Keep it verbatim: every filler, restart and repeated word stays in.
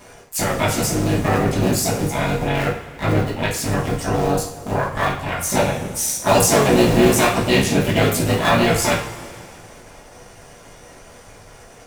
So that's just a new verb to use synthesizer there under the external controls or iPad settings. Also in the news application, if you go to the audio section,